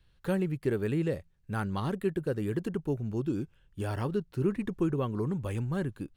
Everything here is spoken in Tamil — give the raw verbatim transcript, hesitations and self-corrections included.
தக்காளி விக்கிற விலையில நான் மார்க்கெட்டுக்கு அத எடுத்துட்டு போகும்போது யாராவது திருடிட்டு போயிடுவாங்களோன்னு பயமா இருக்கு.